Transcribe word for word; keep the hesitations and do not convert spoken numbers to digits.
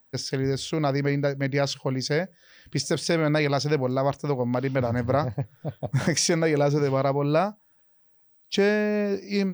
τις σελίδες σου να δει με τι ασχολείσαι. Πίστεψε με να γελάσετε πολλά, βάρτε το κομμάτι με τα νεύρα. Να γελάσετε πάρα πολλά. Και